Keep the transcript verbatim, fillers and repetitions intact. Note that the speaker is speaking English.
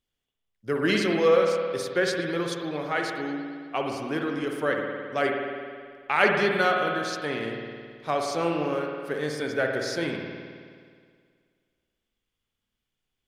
The reason was, especially middle school and high school, I was literally afraid. Like, I did not understand how someone, for instance, that could sing